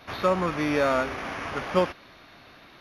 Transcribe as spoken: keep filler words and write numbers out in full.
some of the, uh, the filter